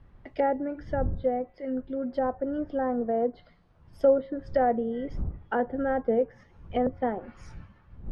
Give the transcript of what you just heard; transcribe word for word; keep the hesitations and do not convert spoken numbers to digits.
Academic subjects include Japanese language, social studies, arithmetic, and science.